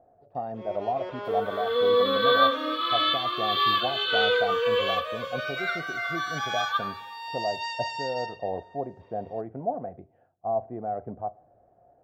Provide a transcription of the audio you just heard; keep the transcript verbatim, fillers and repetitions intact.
time that a lot of people on the left or even in the middle have sat down to watch Einstein interacting, and so this is his introduction to like a third or forty percent or even more maybe of the American population.